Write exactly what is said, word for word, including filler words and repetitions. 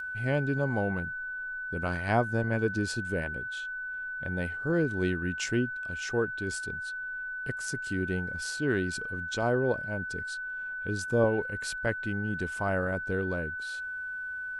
hand in a moment that I have them at a disadvantage, and they hurriedly retreat a short distance, executing a series of gyral antics as though expecting me to fire at their legs.